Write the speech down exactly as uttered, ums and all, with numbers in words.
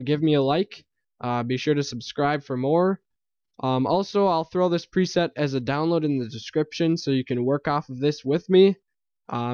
give me a like. Uh, be sure to subscribe for more. Um, also, I'll throw this preset as a download in the description so you can work off of this with me. Um,